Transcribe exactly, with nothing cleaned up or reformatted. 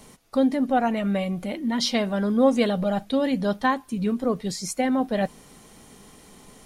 Contemporaneamente nascevano nuovi elaboratori dotati di un proprio sistema operativo.